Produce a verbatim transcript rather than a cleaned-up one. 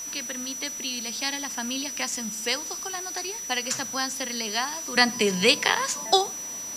que permite privilegiar a las familias que hacen feudos con la notaría para que éstas puedan ser legadas durante décadas o